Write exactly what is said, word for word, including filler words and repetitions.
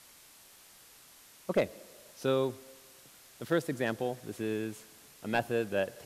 Okay, so the first example, this is a method that